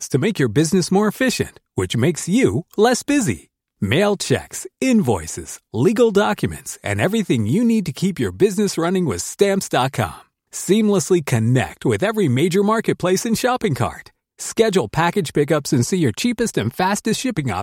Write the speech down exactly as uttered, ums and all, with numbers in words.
to make your business more efficient, which makes you less busy. Mail checks, invoices, legal documents, and everything you need to keep your business running with Stamps dot com. Seamlessly connect with every major marketplace and shopping cart. Schedule package pickups and see your cheapest and fastest shipping options